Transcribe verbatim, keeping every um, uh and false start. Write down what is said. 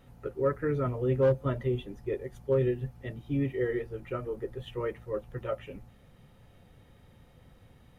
But workers on illegal plantations get exploited and huge areas of jungle get destroyed for its production.